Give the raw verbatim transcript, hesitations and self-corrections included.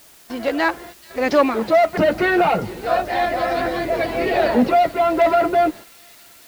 Jenna Ethiopia Ethiopian government